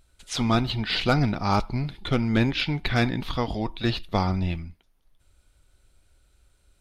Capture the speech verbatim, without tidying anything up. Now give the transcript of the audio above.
Zu manchen Schlangenarten können Menschen kein Infrarotlicht wahrnehmen.